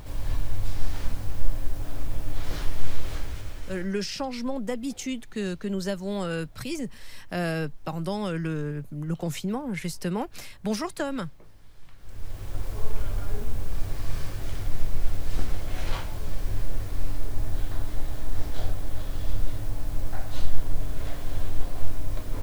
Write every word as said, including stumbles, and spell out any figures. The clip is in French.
Le changement d'habitude que, que nous avons euh, prise euh, pendant le, le confinement, justement. Bonjour Tom.